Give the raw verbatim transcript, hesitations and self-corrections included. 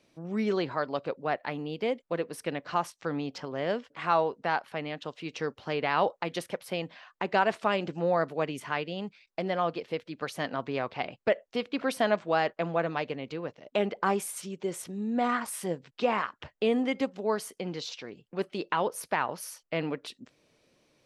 really hard look at what I needed, what it was going to cost for me to live, how that financial future played out. I just kept saying, I got to find more of what he's hiding, and then I'll get fifty percent and I'll be okay. But fifty percent of what, and what am I going to do with it? And I see this massive gap in the divorce industry with the out spouse, and which